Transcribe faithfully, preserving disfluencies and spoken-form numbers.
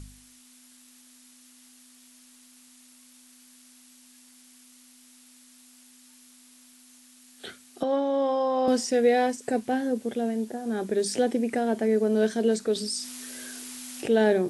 Oh, se había escapado por la ventana, pero es la típica gata que cuando dejas las cosas... Claro.